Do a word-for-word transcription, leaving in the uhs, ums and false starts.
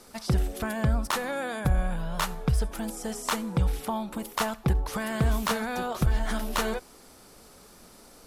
Watch the frowns, girl. There's a princess in your phone without the crown, girl. I feel